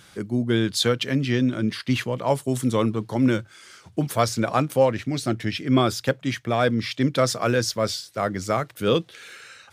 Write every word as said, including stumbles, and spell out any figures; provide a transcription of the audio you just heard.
Google Search Engine ein Stichwort aufrufen soll und bekomme eine umfassende Antwort. Ich muss natürlich immer skeptisch bleiben. Stimmt das alles, was da gesagt wird?